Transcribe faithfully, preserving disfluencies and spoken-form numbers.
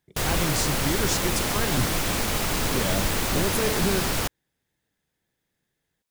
having severe schizophrenia. Yeah. Well, it's like the